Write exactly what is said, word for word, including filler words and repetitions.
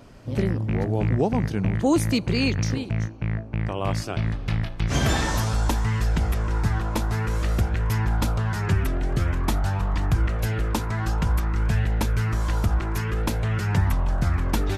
Trenutak. U ovom, u ovom trenutku. Pusti priču. Talasaj.